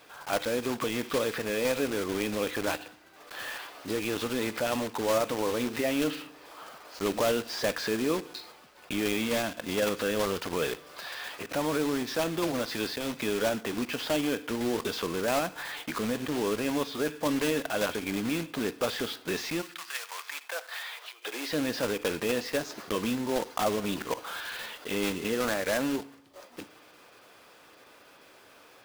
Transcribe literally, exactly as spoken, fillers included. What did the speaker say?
a través de un proyecto F N D R del gobierno regional, ya que nosotros necesitábamos un comodato por veinte años, lo cual se accedió y hoy día ya lo tenemos en nuestro poder. Estamos regularizando una situación que durante muchos años estuvo desordenada y con esto podremos responder a los requerimientos de espacios de ciertos deportistas que utilizan esas dependencias domingo a domingo. Eh, era una gran